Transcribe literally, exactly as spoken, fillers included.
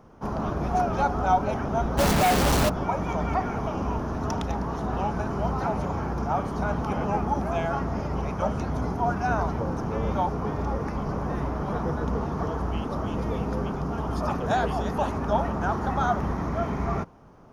Now let remember that away from it. Take this a little bit more comfortable. Now it's time to give a little move there. Okay, don't get too far down. There you go. That's it. Go. Now come out of it.